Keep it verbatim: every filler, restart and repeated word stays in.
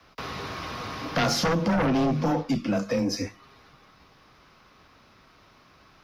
Pasó por Olimpo y Platense.